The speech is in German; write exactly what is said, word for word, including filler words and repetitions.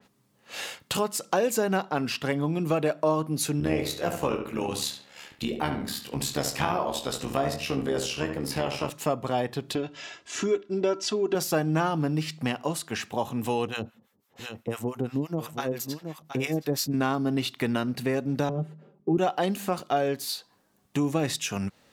Trotz all seiner Anstrengungen war der Orden zunächst erfolglos. Die Angst und das Chaos, das du weißt schon, wer es Schreckensherrschaft verbreitete, führten dazu, dass sein Name nicht mehr ausgesprochen wurde. Er wurde nur noch als er, dessen Name nicht genannt werden darf, oder einfach als du weißt schon.